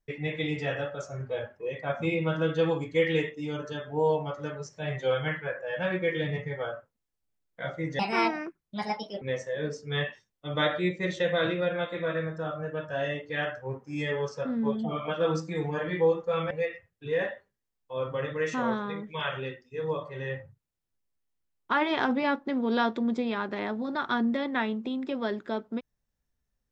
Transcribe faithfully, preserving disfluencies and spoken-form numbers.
देखने के लिए ज्यादा पसंद करते हैं काफी, मतलब जब वो विकेट लेती है और जब वो मतलब उसका एंजॉयमेंट रहता है ना विकेट लेने के बाद, काफी ज्यादा मतलब क्यूटनेस है उसमें। और बाकी फिर शेफाली वर्मा के बारे में तो आपने बताया क्या धोती है वो सब कुछ, मतलब उसकी उम्र भी बहुत कम है प्लेयर, और बड़े बड़े शॉट भी मार लेती है वो अकेले। अरे अभी आपने बोला तो मुझे याद आया, वो ना अंडर नाइनटीन के वर्ल्ड कप में